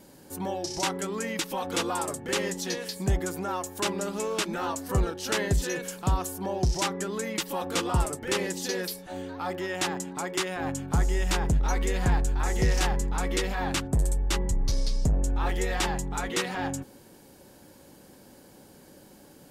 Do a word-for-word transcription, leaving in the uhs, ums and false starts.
Smoke broccoli, fuck a lot of bitches. Niggas not from the hood, not from the trenches. I smoke broccoli, fuck a lot of bitches. I get high, I get high, I get high, I get high, I get high, I get high, I get high, I get high.